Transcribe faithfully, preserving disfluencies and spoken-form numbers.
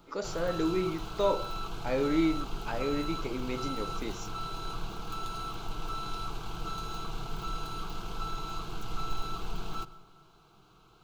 Cause ah the way you talk, I already I already can imagine your face.